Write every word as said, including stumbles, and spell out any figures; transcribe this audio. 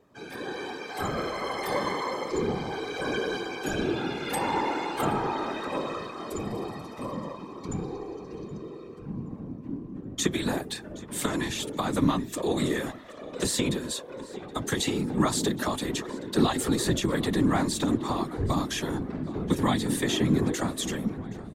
To be let, furnished by the month or year, The Cedars, a pretty, rustic cottage, delightfully situated in Ranstone Park, Berkshire, with right of fishing in the trout stream.